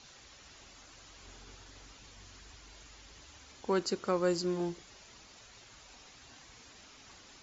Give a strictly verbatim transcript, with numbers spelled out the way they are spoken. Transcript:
котика возьму